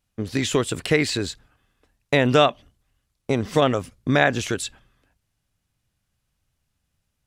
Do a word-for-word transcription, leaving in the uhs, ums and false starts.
these sorts of cases end up in front of magistrates.